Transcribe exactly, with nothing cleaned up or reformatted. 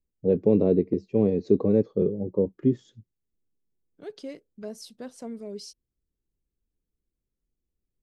répondre à des questions et se connaître euh, encore plus. Ok, bah super, ça me va aussi.